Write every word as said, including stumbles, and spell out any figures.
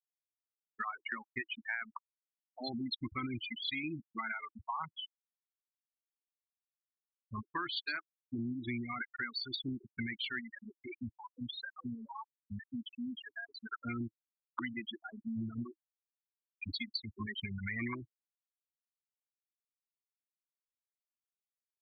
Garage Sale kit should have all these components you see right out of the box. The first step when using the Audit Trail system is to make sure you have the taking column set on the lock, and that each user has their own three-digit I D number. You can see this information in the manual.